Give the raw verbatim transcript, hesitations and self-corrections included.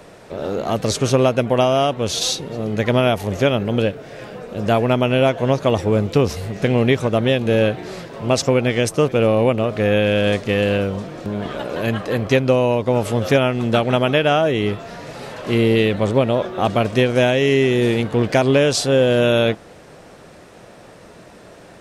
Al transcurso de la temporada, pues, ¿de qué manera funcionan? Hombre, de alguna manera conozco a la juventud. Tengo un hijo también, de más joven que estos, pero bueno, que, que entiendo cómo funcionan de alguna manera y, y pues bueno, a partir de ahí inculcarles... Eh,